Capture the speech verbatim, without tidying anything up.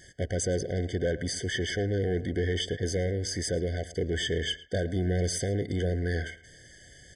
و پس از آن که در بیست و ششم اردیبهشت هزار و سیصد و هفتاد و شش در بیمارستان ایرانمهر